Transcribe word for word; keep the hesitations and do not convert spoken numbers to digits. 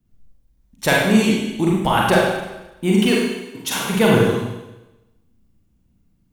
ചട്നിയിൽ ഒരു പാറ്റ. എനിക്ക് ഛർദ്ദിക്കാൻ വരുന്നു.